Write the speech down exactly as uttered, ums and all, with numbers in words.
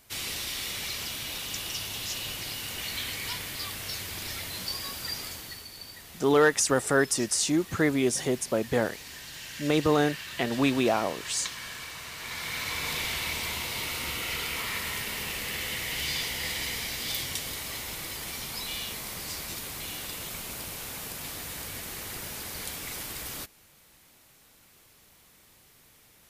The lyrics refer to two previous hits by Berry, Maybelline and Wee Wee Hours.